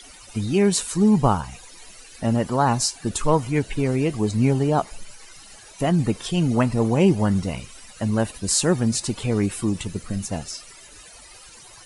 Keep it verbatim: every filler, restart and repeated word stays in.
The years flew by, and at last the twelve-year period was nearly up. Then the king went away one day and left the servants to carry food to the princess.